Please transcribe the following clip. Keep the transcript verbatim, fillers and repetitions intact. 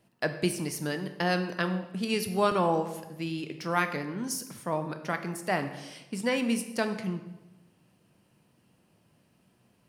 a businessman, um, and he is one of the dragons from Dragon's Den. His name is Duncan